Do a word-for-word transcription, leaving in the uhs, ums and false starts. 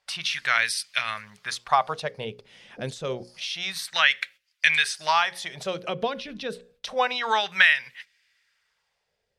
teach you guys um, this proper technique. And so she's like in this live suit. And so a bunch of just twenty-year-old men